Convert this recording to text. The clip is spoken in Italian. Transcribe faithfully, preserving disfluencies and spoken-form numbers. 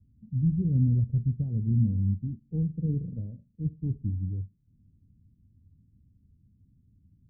Viveva nella capitale dei monti, oltre il re e suo figlio.